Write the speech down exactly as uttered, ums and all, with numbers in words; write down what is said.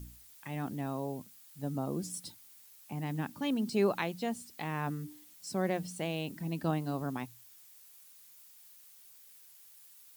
I don't know the most, and I'm not claiming to. I just am sort of saying, kind of going over my